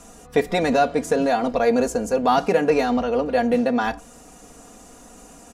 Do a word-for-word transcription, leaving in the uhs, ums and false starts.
Fifty mega പിക്സലിൻ്റെ ആണ് primary sensor. ബാക്കി രണ്ട് ക്യാമറകളും രണ്ടിൻ്റെ മാക്സ്